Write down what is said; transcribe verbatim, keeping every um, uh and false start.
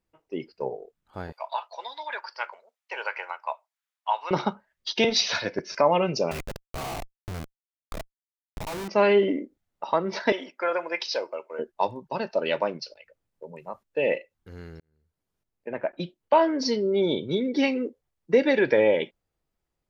っていくと、はい。なんか、あ、この能力ってなんか持ってるだけでなんか、危な、危険視されて捕まるんじゃないか。犯罪、犯罪いくらでもできちゃうから、これ、あぶ、バレたらやばいんじゃないかって思いになって、うん。で、なんか一般人に人間レベルで